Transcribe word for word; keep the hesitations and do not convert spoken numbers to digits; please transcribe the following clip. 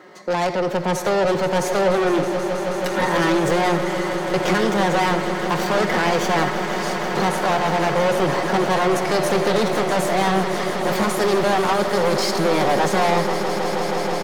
Leitung für Pastoren, für Pastorinnen, ein sehr bekannter, sehr erfolgreicher Pastor hat auf einer großen Konferenz kürzlich berichtet, dass er fast in den Burnout gerutscht wäre, dass er